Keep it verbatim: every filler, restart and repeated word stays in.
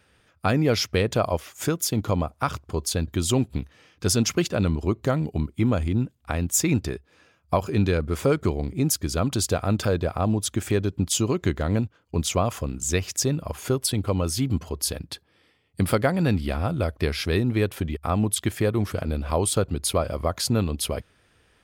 Ein Jahr später auf vierzehn Komma acht Prozent gesunken. Das entspricht einem Rückgang um immerhin ein Zehntel. Auch in der Bevölkerung insgesamt ist der Anteil der Armutsgefährdeten zurückgegangen, und zwar von sechzehn auf vierzehn Komma sieben Prozent. Im vergangenen Jahr lag der Schwellenwert für die Armutsgefährdung für einen Haushalt mit zwei Erwachsenen und zwei